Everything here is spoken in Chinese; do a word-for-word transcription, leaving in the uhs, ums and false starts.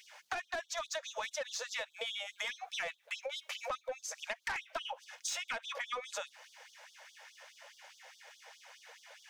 单单就这个违建的事件，你两百零一平方公尺给它盖到七百多平方公尺。